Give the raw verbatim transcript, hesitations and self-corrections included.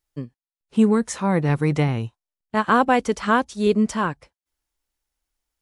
He works hard every day. Er arbeitet hart jeden Tag.